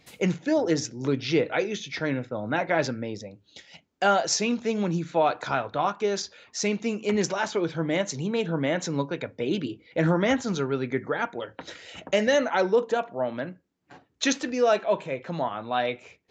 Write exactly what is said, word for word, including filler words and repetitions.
And Phil is legit. I used to train with Phil, and that guy's amazing. Uh, same thing when he fought Kyle Dawkins. Same thing in his last fight with Hermansson. He made Hermansson look like a baby. And Hermansson's a really good grappler. And then I looked up Roman just to be like, okay, come on. Like,